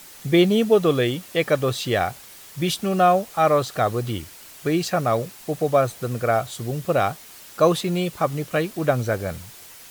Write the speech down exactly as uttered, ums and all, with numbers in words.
बेनि बदलै एकादशीआ विष्णुनाव आरज गाबोदि बै सानाव उपवास दोनग्रा सुबुंफोरा गावसिनि फाफनिफ्राय उदां जागोन।